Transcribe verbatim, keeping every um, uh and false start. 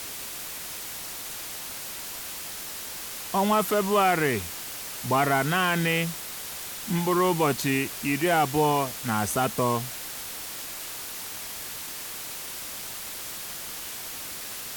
Ọnwa Febụwarị gbara naanị mkpụrụ ụbọchị iri abụọ na asatọ.